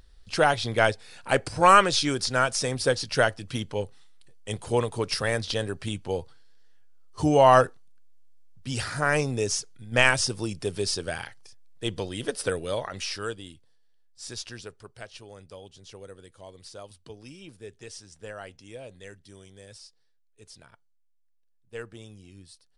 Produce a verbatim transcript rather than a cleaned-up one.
Attraction, guys. I promise you it's not same-sex attracted people and quote-unquote transgender people who are behind this massively divisive act. They believe it's their will. I'm sure the Sisters of Perpetual Indulgence or whatever they call themselves believe that this is their idea and they're doing this. It's not. They're being used